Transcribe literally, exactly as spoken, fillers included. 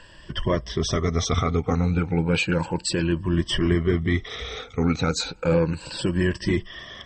თქვათ საგადასახადო კანონმდებლობაში განხორციელებული ცვლილებები, რომლითაც ზოგიერთი